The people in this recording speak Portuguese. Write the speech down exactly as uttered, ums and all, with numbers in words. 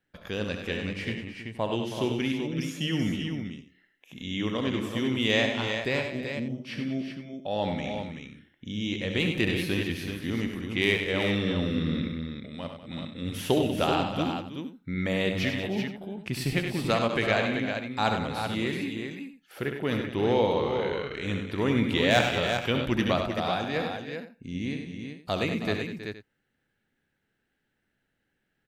bacana que a gente falou sobre um filme. E o nome do filme é Até o Último Homem. E é bem interessante esse filme porque é um, uma, uma, um soldado médico que se recusava a pegar em armas. E ele, ele frequentou, entrou em guerra, campo de batalha e, além de ter